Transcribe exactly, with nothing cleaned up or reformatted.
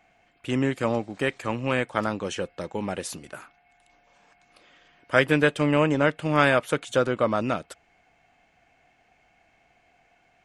비밀 경호국의 경호에 관한 것이었다고 말했습니다. 바이든 대통령은 이날 통화에 앞서 기자들과 만나